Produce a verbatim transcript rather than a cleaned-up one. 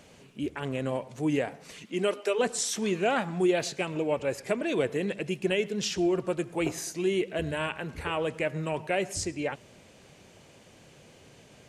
i angen o fwyaf. Un o'r dyletswyddau mwyaf sydd gan Lywodraeth Cymru wedyn ydy gwneud yn siŵr bod y gweithlu yna yn cael y gefnogaeth sydd i angen.